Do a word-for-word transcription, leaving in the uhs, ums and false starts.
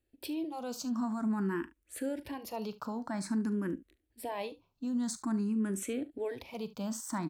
थि नरसिंह वर्मनआ सोर थानसालिखौ गायसनदोंमोन जाय इउनेस्क'नि मोनसे वर्ल्ड हेरिटेज साइट?